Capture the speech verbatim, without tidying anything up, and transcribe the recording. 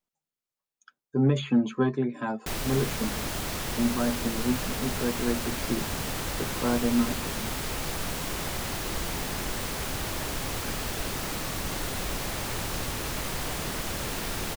The missions regularly have military nights, inviting recently graduated troops to Friday night dinners.